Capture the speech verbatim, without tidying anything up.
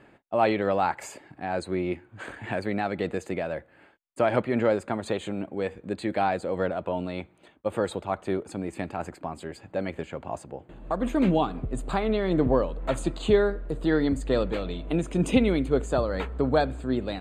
allow you to relax as we, as we navigate this together. So I hope you enjoy this conversation with the two guys over at Up Only. But first, we'll talk to some of these fantastic sponsors that make this show possible. Arbitrum One is pioneering the world of secure Ethereum scalability and is continuing to accelerate the Web three landscape.